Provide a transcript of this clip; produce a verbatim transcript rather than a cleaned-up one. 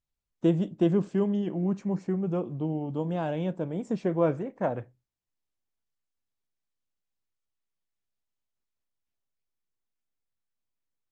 Teve, teve o filme, o último filme do, do, do Homem-Aranha também, você chegou a ver, cara?